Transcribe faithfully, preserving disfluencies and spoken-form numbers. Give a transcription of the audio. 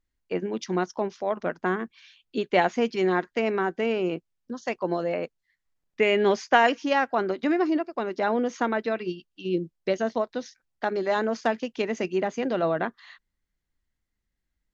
es mucho más confort, ¿verdad? Y te hace llenarte más de, no sé, como de, de nostalgia. Cuando, yo me imagino que cuando ya uno está mayor y, y ve esas fotos, también le da nostalgia y quiere seguir haciéndolo, ¿verdad?